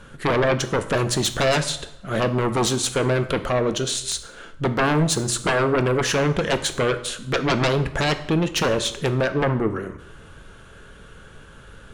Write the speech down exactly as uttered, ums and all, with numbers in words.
Theological fancies past, I had no visits from anthropologists. The bones and skull were never shown to experts, but remained packed in a chest in that lumber room.